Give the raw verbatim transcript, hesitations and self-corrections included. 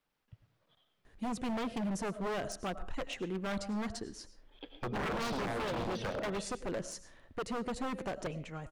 He has been making himself worse by perpetually writing letters. But with Erysipelas, but he'll get over that danger, I